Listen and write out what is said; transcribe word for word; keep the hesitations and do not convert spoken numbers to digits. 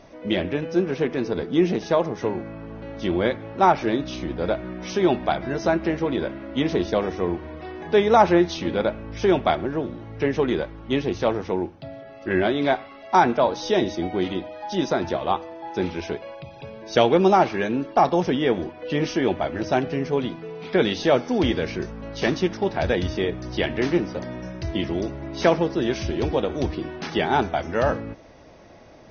免征增值税政策的应税销售收入，仅为纳税人取得的适用百分之三征收率的应税销售收入。对于纳税人取得的适用百分之五征收率的应税销售收入，仍然应该按照现行规定计算缴纳增值税。小规模纳税人大多数业务均适用百分之三征收率，这里需要注意的是前期出台的一些减征政策，比如销售自己使用过的物品减按百分之二。